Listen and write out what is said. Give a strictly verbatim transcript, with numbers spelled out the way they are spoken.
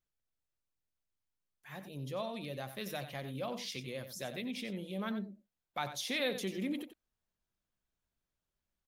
بعد اینجا یه دفعه زکریا شگفت زده میشه، میگه من بچه چجوری میتونه